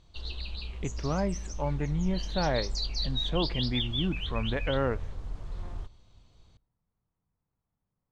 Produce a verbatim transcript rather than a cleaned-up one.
It lies on the near side and so can be viewed from the Earth.